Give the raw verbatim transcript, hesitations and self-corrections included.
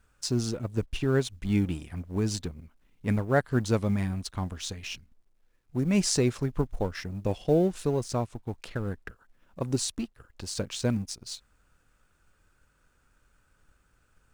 of the purest beauty and wisdom in the records of a man's conversation. We may safely proportion the whole philosophical character of the speaker to such sentences.